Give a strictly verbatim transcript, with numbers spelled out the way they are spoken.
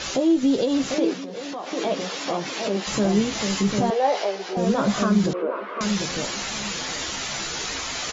A V A said the swab acts as a bacterial repeller and will not harm the bird.